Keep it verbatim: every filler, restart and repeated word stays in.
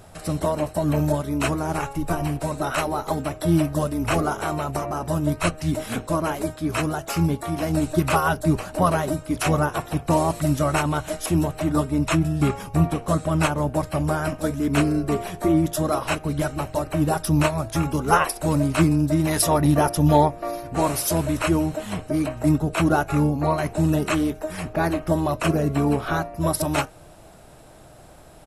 तर तल्लो मरिन होला राति पानी पर्दा हावा आउँदा के गरिन् होला आमा बाबा भनी कति कराएकी होला छिमेकीलाई नि के बाल्थ्यो पराएकी छोरा आफू त पिन्जडामा श्रीमती लगिन् दिलले हुन्थ्यो कल्पना र वर्तमान अहिले मिल्दै त्यही छोराहरूको यादमा तर्किरहेको छु म जिउँदो लास पनि दिनदिनै सडिरहेको छु म वर्ष बित्यो एक दिनको कुरा थियो मलाई कुनै एक कार्यक्रममा पुर्याइदियो हातमा समात